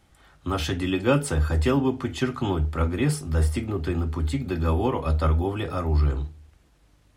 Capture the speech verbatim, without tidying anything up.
Наша делегация хотела бы подчеркнуть прогресс, достигнутый на пути к договору о торговле оружием.